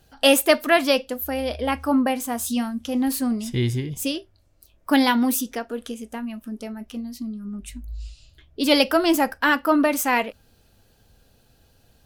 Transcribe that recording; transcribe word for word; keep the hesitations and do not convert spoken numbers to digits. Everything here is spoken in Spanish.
Este proyecto fue la conversación que nos une. Sí, sí. ¿Sí? Con la música, porque ese también fue un tema que nos unió mucho. Y yo le comienzo a, a conversar.